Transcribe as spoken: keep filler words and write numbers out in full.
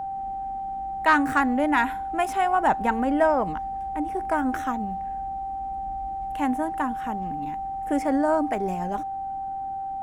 กลางคันด้วยนะไม่ใช่ว่าแบบยังไม่เริ่มอ่ะอันนี้คือกลางคันแคนเซิลกลางคันอย่างเงี้ยคือฉันเริ่มไปแล้วแล้ว